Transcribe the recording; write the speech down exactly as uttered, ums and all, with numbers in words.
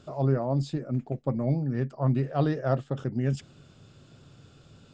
Alliansie in Kopanong het aan die L E R vir gemeenskap